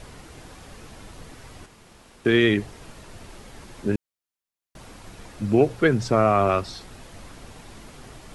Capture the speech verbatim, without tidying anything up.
Sí. ¿Vos pensás